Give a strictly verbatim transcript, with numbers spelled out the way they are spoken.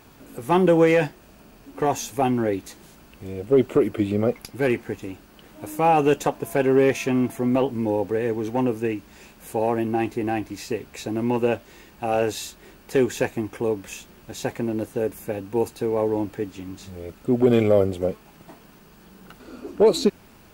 Van der Weer cross Van Reet. Yeah, very pretty pigeon, mate. Very pretty. A father topped the Federation from Melton Mowbray, was one of the four in nineteen ninety-six, and a mother has two second clubs, a second and a third fed, both to our own pigeons. Yeah, good winning lines, mate. What's the